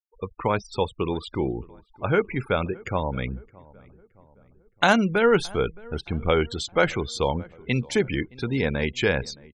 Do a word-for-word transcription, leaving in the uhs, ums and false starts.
of Christ's Hospital School. I hope you found it calming. Anne Beresford has composed a special song in tribute to the N H S.